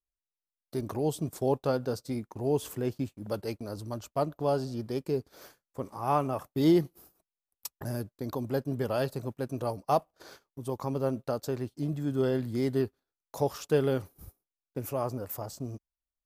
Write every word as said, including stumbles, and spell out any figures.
den großen Vorteil, dass die großflächig überdecken. Also man spannt quasi die Decke von A nach B, äh, den kompletten Bereich, den kompletten Raum ab. Und so kann man dann tatsächlich individuell jede Kochstelle den Phrasen erfassen.